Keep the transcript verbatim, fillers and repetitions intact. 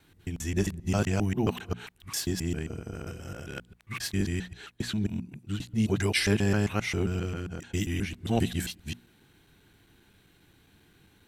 Il